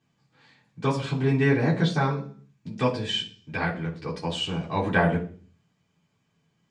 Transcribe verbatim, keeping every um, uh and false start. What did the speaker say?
Dat er geblindeerde hekken staan, dat is duidelijk. Dat was uh, overduidelijk.